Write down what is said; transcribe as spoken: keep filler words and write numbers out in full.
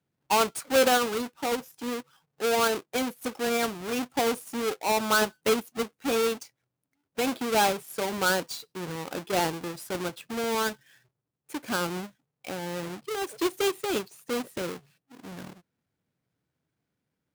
on Twitter, repost you on Instagram, repost you on my Facebook page. Thank you guys so much. You know, again, there's so much more to come. And yes, just stay safe. Stay safe. You know.